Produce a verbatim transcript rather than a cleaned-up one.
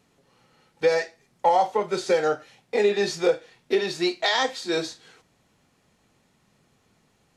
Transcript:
that off of the center, and it is the it is the axis